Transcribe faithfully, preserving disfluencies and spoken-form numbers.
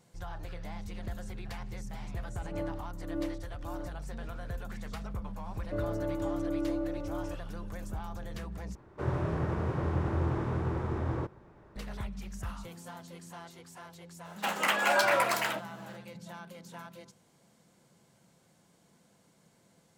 Start nigga dash, you can never see me back this fast. Never thought I'd get the arc to the finish to the park. Till I'm sipping on a little Christian brother from afar. With a cause, let me pause, let me think, let me draw. To the blueprints, all with the new prints. Nigga like jigsaw, jigsaw, jigsaw, jigsaw, jigsaw. Get y'all, get y'all, get